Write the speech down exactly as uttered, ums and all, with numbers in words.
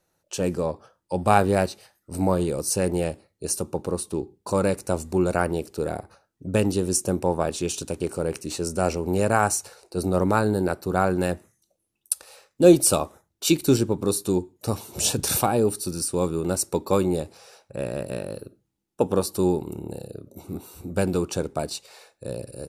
czego obawiać. W mojej ocenie jest to po prostu korekta w bullrunie, która będzie występować. Jeszcze takie korekty się zdarzą nie raz. To jest normalne, naturalne. No i co? Ci, którzy po prostu to przetrwają w cudzysłowie na spokojnie, e, po prostu e, będą czerpać e,